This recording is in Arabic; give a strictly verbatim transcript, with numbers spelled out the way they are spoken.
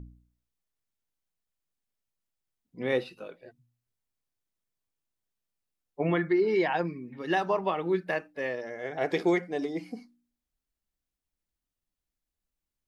ماشي طيب. امال بايه يا عم؟ لا باربع رجول هت هتخوتنا ليه؟